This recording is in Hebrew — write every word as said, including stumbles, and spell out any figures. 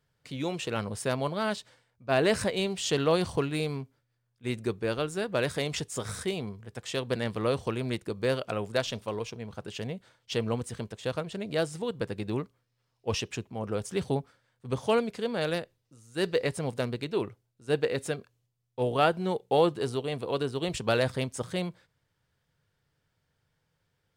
הקיום שלנו עושה המון רעש, בעלי חיים שלא יכולים להתגבר על זה, בעלי חיים שצריכים לתקשר ביניהם ולא יכולים להתגבר על העובדה שהם כבר לא שומעים אחד את השני, שהם לא מצליחים לתקשר אחד עם השני, יעזבו את בית הגידול, או שפשוט מאוד לא יצליחו, ובכל המקרים האלה, זה בעצם אובדן בגידול. זה בעצם הורדנו עוד אזורים ועוד אזורים שבעלי החיים צריכים